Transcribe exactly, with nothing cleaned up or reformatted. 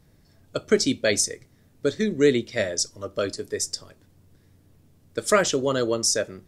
A pretty basic, but who really cares on a boat of this type? The Frauscher one oh one seven